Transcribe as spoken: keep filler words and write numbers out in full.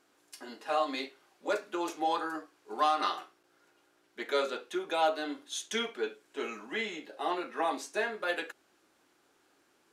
and tell me what those motors run on. Because they're too goddamn stupid to read on the drum stem by the